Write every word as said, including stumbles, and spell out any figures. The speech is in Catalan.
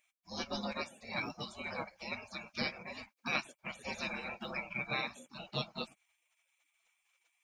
Laboratorios y jardins en canvi, és precisament de l'inrevés en tot cas.